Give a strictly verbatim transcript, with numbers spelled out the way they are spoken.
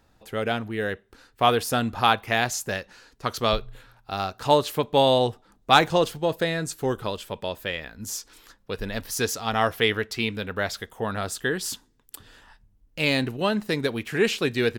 Throwdown. We are a father-son podcast that talks about uh, college football by college football fans for college football fans, with an emphasis on our favorite team, the Nebraska Cornhuskers. And one thing that we traditionally do at the